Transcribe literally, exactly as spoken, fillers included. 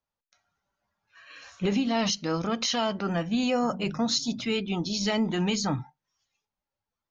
Le village de Roccia do Navio est constitué d'une dizaine de maisons.